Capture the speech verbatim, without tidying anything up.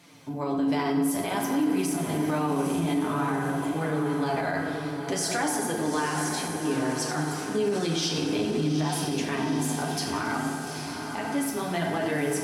world events. And as we recently wrote in our quarterly letter, the stresses of the last two years are clearly shaping the investment trends of tomorrow. At this moment, whether it's